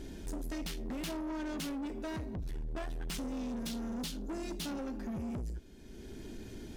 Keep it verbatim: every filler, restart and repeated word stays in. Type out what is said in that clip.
Something they don't wanna bring it back. Back between us, we all agreed.